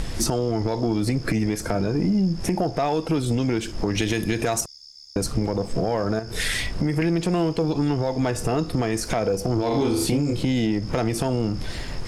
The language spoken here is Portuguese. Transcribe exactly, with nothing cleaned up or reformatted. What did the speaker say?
São jogos incríveis, cara. E sem contar outros números, tipo G T A como God of War, né? Infelizmente eu não, tô, não jogo mais tanto, mas, cara, são jogos, assim, que pra mim são